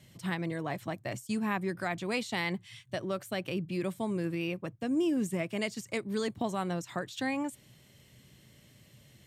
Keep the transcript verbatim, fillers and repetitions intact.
time in your life like this. You have your graduation that looks like a beautiful movie with the music, and it just, it really pulls on those heartstrings.